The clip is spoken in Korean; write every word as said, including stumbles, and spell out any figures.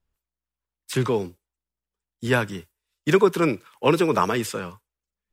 즐거움, 이야기 이런 것들은 어느 정도 남아있어요.